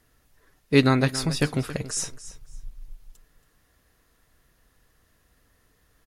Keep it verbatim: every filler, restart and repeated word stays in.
et d'un accent circonflexe.